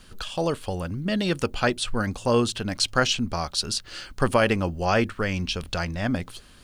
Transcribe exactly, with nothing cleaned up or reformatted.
colorful, and many of the pipes were enclosed in expression boxes, providing a wide range of dynamic.